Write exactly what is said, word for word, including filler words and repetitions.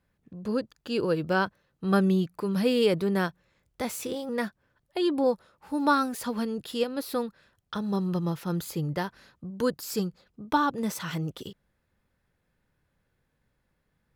ꯚꯨꯠꯀꯤ ꯑꯣꯏꯕ ꯃꯃꯤ ꯀꯨꯝꯍꯩ ꯑꯗꯨꯅ ꯇꯁꯦꯡꯅ ꯑꯩꯕꯨ ꯍꯨꯃꯥꯡ ꯁꯧꯍꯟꯈꯤ ꯑꯃꯁꯨꯡ ꯑꯃꯝꯕ ꯃꯐꯝꯁꯤꯡꯗ ꯚꯨꯠꯁꯤꯡ ꯚꯥꯞꯅ ꯁꯥꯍꯟꯈꯤ ꯫